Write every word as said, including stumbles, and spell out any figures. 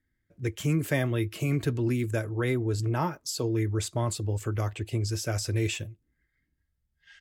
The King family came to believe that Ray was not solely responsible for Doctor King's assassination.